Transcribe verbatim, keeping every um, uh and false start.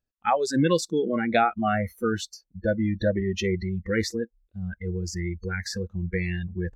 I was in middle school when I got my first W W J D bracelet. Uh, it was a black silicone band with